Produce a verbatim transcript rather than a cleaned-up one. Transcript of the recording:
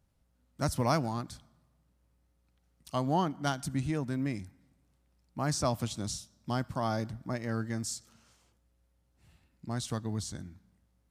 That's what I want. I want that to be healed in me. My selfishness, my pride, my arrogance, my struggle with sin.